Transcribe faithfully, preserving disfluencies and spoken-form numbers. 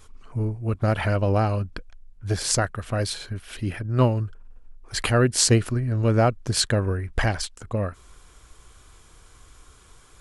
who would not have allowed this sacrifice if he had known, was carried safely and without discovery past the garth.